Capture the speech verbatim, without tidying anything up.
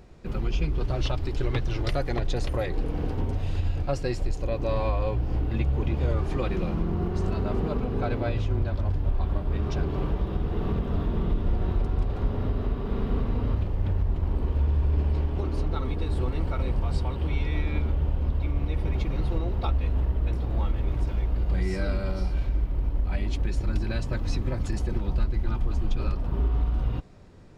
Mașini, total șapte kilometri jumătate în acest proiect. Asta este strada Licuri, Florilor. Strada Florilor, care va ieși undeva aproape în centru. Bun, sunt anumite zone în care asfaltul e, din nefericire, însă o noutate pentru oameni, înțeleg. Păi aici, pe străzile astea, cu siguranță este noutate, că n-a fost niciodată.